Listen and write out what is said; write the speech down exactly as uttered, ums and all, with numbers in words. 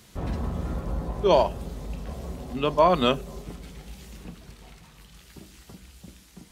Ja, wunderbar, ne?